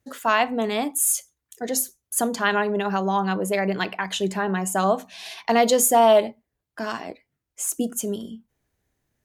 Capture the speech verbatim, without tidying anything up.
took five minutes or just some time. I don't even know how long I was there. I didn't like actually time myself. And I just said, God, speak to me.